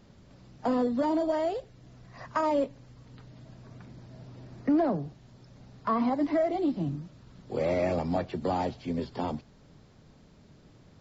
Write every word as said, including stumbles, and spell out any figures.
Uh, run away? I... No. I haven't heard anything. Well, I'm much obliged to you, Miss Thompson.